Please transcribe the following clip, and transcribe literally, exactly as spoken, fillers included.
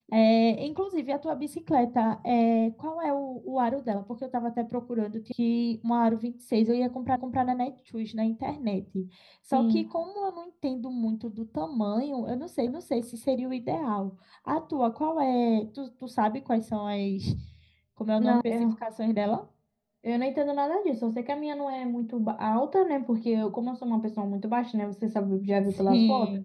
É, inclusive, a tua bicicleta, é, qual é o, o aro dela? Porque eu estava até procurando que uma aro vinte e seis eu ia comprar, comprar na Netshoes, na internet. Só que Sim. como eu não entendo muito do tamanho, eu não sei, não sei se seria o ideal. A tua, qual é? Tu, tu sabe quais são as, como é o nome, Não, eu, especificações dela? eu não entendo nada disso. Eu sei que a minha não é muito ba- alta, né? Porque eu, como eu sou uma pessoa muito baixa, né? Você sabe, já viu pelas fotos. Sim,